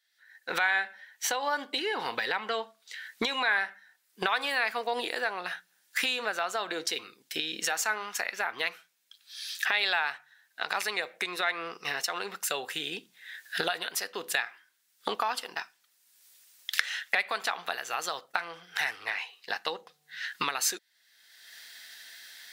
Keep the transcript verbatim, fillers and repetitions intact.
và sâu hơn tí khoảng bảy mươi lăm đô. Nhưng mà nói như thế này không có nghĩa rằng là khi mà giá dầu điều chỉnh thì giá xăng sẽ giảm nhanh, hay là các doanh nghiệp kinh doanh trong lĩnh vực dầu khí lợi nhuận sẽ tụt giảm. Không có chuyện đó. Cái quan trọng phải là giá dầu tăng hàng ngày là tốt, mà là sự